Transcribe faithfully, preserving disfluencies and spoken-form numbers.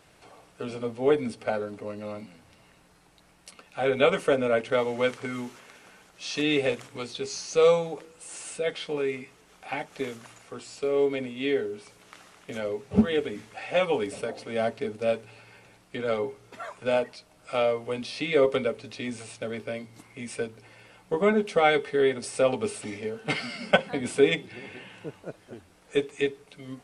There's an avoidance pattern going on. I had another friend that I traveled with who, she had was just so sexually active for so many years, you know, really heavily sexually active that, you know, that uh, when she opened up to Jesus and everything, he said, we're going to try a period of celibacy here. You see? It, it